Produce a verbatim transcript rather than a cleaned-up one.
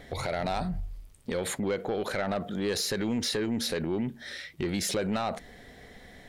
ochrana. Jo, funguje jako ochrana, je sedm sedm sedm, je výsledná